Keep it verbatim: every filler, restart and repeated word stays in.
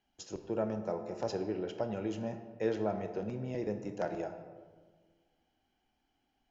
L'estructura mental que fa servir l'espanyolisme és la metonímia identitària.